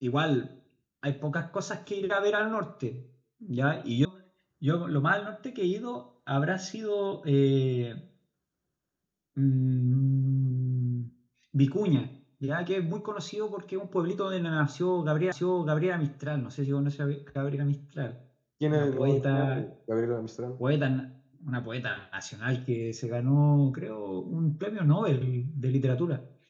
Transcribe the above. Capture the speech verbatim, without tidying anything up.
igual hay pocas cosas que ir a ver al norte, ¿ya? Y yo, yo lo más al norte que he ido habrá sido eh, mmm, Vicuña, ¿ya? Que es muy conocido porque es un pueblito donde nació Gabriela, nació Gabriela Mistral, no sé si conoces a Gabriela Mistral. ¿Quién es poeta, Gabriela Mistral? Poeta, una poeta nacional que se ganó, creo, un premio Nobel de literatura.